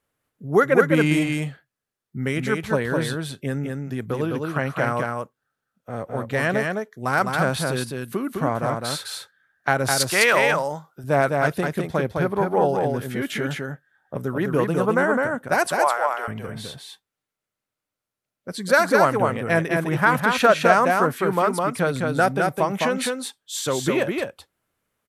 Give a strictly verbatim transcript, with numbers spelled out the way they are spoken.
we're going to be major, major players, players in, in the ability, the ability to crank, to crank out uh, organic, organic lab-tested lab food, food products, products at a, at scale, a scale that, that I think I could think play a pivotal, pivotal role in the future, future of the of rebuilding, the rebuilding of, America. of America. That's, That's why, why I'm doing this. this. That's exactly, That's exactly why I'm doing it. And, and, and if we have, have to shut down, down for a few months because, because nothing, nothing functions, functions, so be it. Be it.